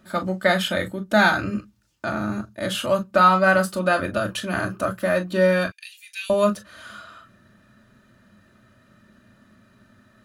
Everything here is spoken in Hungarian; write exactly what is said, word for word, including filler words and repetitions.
a bukásaik után, és ott a Várasztó Dáviddal csináltak egy, egy videót,